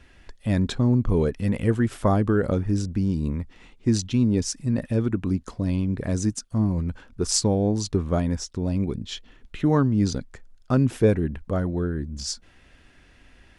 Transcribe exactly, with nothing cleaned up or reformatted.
and tone poet in every fiber of his being, his genius inevitably claimed as its own the soul's divinest language, pure music, unfettered by words.